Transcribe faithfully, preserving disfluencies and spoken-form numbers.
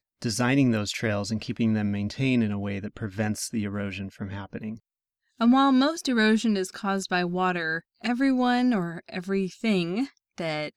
designing those trails and keeping them maintained in a way that prevents the erosion from happening. And while most erosion is caused by water, everyone or everything that